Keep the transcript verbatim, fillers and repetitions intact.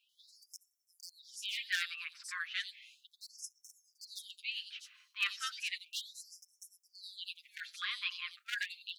Diving excursion. Beach. The associated beach. Landing in Puerto Beach.